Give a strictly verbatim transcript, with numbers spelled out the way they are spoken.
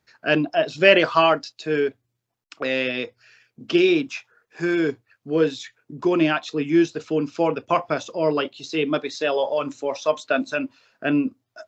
and it's very hard to uh, gauge who was going to actually use the phone for the purpose, or like you say, maybe sell it on for substance. And and